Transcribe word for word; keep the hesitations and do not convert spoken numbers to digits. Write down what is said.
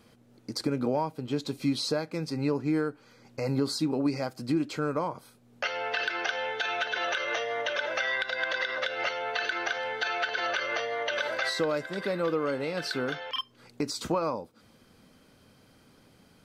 It's going to go off in just a few seconds, and you'll hear and you'll see what we have to do to turn it off. So I think I know the right answer. It's twelve.